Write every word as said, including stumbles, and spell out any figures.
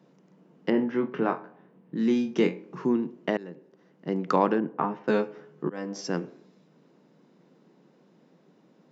Andrew Clarke, Lee Geck Hoon Ellen and Gordon Arthur Ransome